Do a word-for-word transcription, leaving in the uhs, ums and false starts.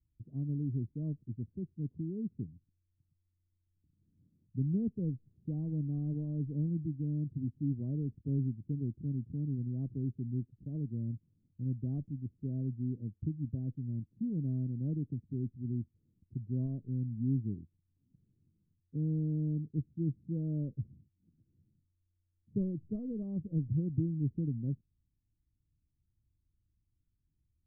Amelie herself is a fictional creation. The myth of Shawanawas only began to receive wider exposure December of twenty twenty when the operation moved to Telegram and adopted the strategy of piggybacking on QAnon and other conspiracy beliefs to draw in users. And it's this, uh, so it started off as her being this sort of mess.